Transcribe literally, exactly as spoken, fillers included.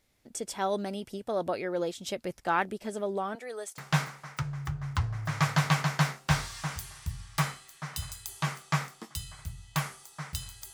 to tell many people about your relationship with God because of a laundry list.